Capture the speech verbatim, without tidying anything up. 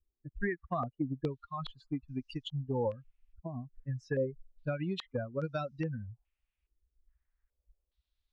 At three o'clock he would go cautiously to the kitchen door, cough, and say, "Daryushka, what about dinner?"